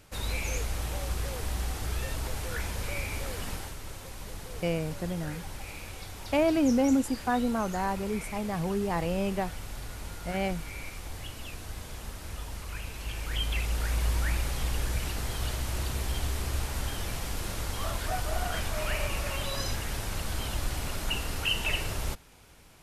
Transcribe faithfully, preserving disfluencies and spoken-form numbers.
É, também não. Eles mesmos se fazem maldade, eles saem na rua e arenga. É,